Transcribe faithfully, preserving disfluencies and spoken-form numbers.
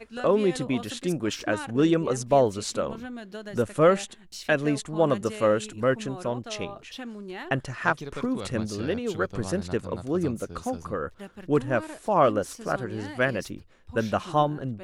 only to be distinguished as William Osbaldistone, the first, at least one of the first, merchants on 'Change, and to have proved him the lineal representative of William the Conqueror would have far less flattered his vanity than the hum and